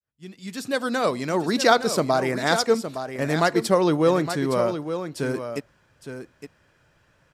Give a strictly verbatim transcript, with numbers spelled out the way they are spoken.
You, you just never know. You know, you reach out to somebody you know, and ask them, and, and they might be totally willing to, uh, totally willing to, uh, to, to it,